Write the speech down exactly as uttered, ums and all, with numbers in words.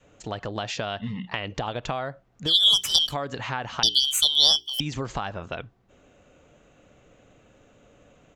like Alesha mm-hmm. and Dagatar. There were cards that had high. These were five of them.